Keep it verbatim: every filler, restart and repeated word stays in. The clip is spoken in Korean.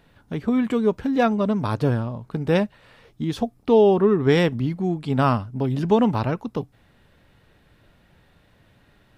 효율적이고 편리한 거는 맞아요. 근데 이 속도를 왜 미국이나 뭐 일본은 말할 것도 없고